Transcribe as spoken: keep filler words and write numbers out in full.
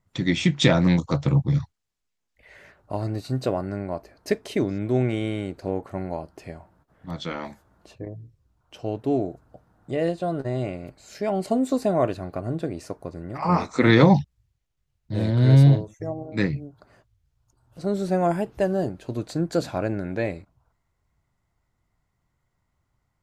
되게 쉽지 않은 것 같더라고요. 아, 근데 진짜 맞는 것 같아요. 특히 운동이 더 그런 것 같아요. 맞아요. 지금 저도 예전에 수영 선수 생활을 잠깐 한 적이 있었거든요, 아, 어릴 때. 그래요? 네, 음, 그래서 네. 수영 선수 생활 할 때는 저도 진짜 잘했는데,